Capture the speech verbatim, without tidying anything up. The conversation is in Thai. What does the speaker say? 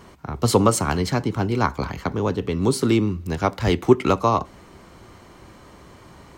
ผสมผสานในชาติพันธุ์ที่หลากหลายครับไม่ว่าจะเป็นมุสลิมนะครับไทยพุทธแล้วก็